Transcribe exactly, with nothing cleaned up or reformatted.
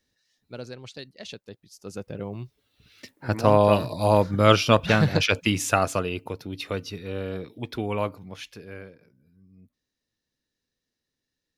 Mert azért most egy, esett egy picit az Ethereum. Hát a, a merge napján esett tíz százalékot, úgyhogy uh, utólag most uh,